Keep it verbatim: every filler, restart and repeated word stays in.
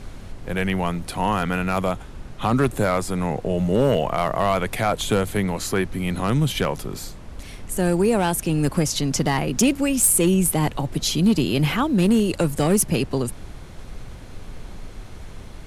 at any one time, and another one hundred thousand or, or more are, are either couch surfing or sleeping in homeless shelters. So we are asking the question today, did we seize that opportunity, and how many of those people have